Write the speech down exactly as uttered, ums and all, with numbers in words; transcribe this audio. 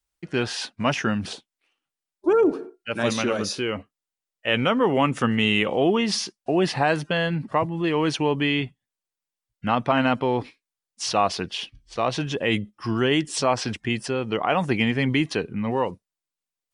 like this. Mushrooms. Woo! Definitely nice my choice. Number two. And number one for me, always, always has been, probably always will be, not pineapple, sausage. Sausage, a great sausage pizza. There, I don't think anything beats it in the world.